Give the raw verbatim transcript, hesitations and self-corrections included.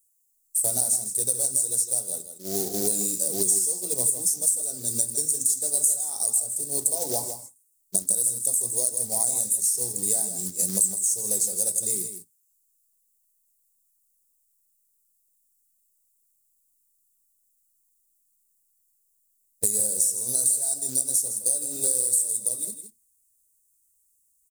فانا عشان كده بنزل اشتغل، والشغل ما فيهوش مثلا انك تنزل تشتغل ساعه او ساعتين وتروح، ما انت لازم تاخد وقت معين في الشغل، يعني يعني صاحب الشغل هيشغلك ليه؟ هي الشغلانه الاساسيه عندي ان انا شغال صيدلي